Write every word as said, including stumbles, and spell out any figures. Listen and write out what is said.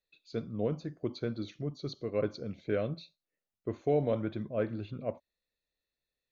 sind neunzig Prozent des Schmutzes bereits entfernt, bevor man mit dem eigentlichen Abfall